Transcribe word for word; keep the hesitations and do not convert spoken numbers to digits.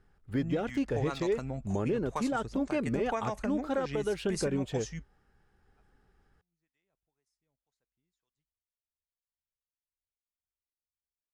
વિદ્યાર્થી કહે છે, મને નથી લાગતું કે મેં આટલું ખરાબ પ્રદર્શન કર્યું છે.